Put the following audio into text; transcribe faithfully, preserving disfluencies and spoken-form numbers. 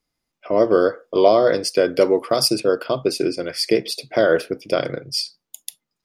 However, Alar instead double-crosses her accomplices and escapes to Paris with the diamonds.